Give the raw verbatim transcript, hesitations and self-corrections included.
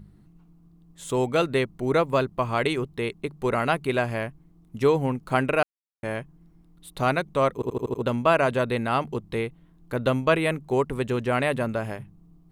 ਸੋਗਲ ਦੇ ਪੂਰਬ ਵੱਲ ਪਹਾੜੀ ਉੱਤੇ ਇੱਕ ਪੁਰਾਣਾ ਕਿਲ੍ਹਾ ਹੈ, ਜੋ ਹੁਣ ਖੰਡਰਾਂ ਵਿੱਚ ਹੈ, ਸਥਾਨਕ ਤੌਰ ਉੱਦੰਬਾ ਰਾਜਾ ਦੇ ਨਾਮ ਉੱਤੇ ਕਦੰਬਰਯਨ ਕੋਟ ਵਜੋਂ ਜਾਣਿਆ ਜਾਂਦਾ ਹੈ।